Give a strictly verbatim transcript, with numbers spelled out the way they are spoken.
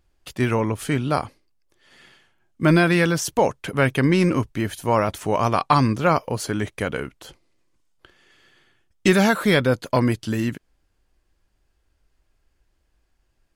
viktig roll att fylla. Men när det gäller sport verkar min uppgift vara att få alla andra att se lyckade ut. I det här skedet av mitt liv